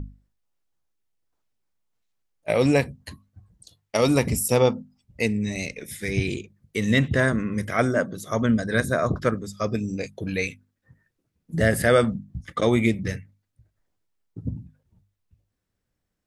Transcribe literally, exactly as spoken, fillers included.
اقول لك اقول لك السبب ان في ان انت متعلق باصحاب المدرسه اكتر باصحاب الكليه. ده سبب قوي جدا.